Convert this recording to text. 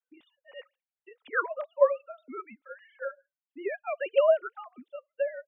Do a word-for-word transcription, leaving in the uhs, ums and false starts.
He said, it's Guillermo del Toro's best movie for sure. Do you don't think he'll ever top himself there?